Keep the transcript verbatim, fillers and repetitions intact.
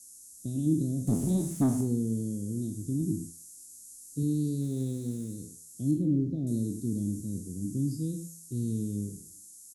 También trabajé tipo una cuestión así. Eh, a mí ya me gustaba la lectura en esa época, entonces eh,